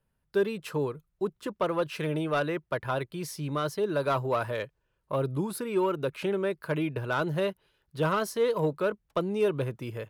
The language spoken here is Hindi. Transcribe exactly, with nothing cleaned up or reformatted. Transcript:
उत्तरी छोर उच्च पर्वतश्रेणी वाले पठार की सीमा से लगा हुआ है, और दूसरी ओर दक्षिण में खड़ी ढलान है जहाँ से होकर पन्नियर बहती है।